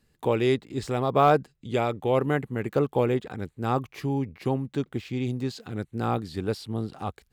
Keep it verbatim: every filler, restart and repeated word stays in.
college اسلام آباد یا government medical college Anant Nag چھُ جۆم تہٕ کٔشیٖر ہٕنٛدِس اننت ناگ ضلعس منٛز اکھ